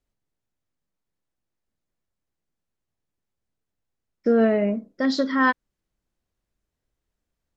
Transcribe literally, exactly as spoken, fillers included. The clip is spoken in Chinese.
对，但是他